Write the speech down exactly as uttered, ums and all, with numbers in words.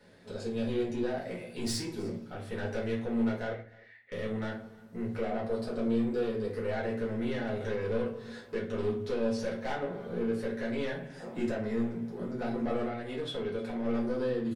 Las señas de identidad in situ, ¿no? Al final también como una, eh, una clara apuesta también de, de crear economía alrededor del producto cercano, de cercanía, y también darle un valor añadido. Sobre todo estamos hablando de